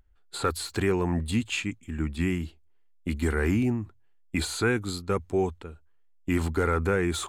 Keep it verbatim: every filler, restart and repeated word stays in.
с отстрелом дичи и людей, и героин, и секс до пота, и в города из